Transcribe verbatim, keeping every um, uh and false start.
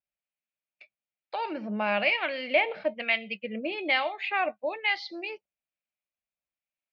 Tom d Mary llan xeddmen deg lmina ucarbun asmi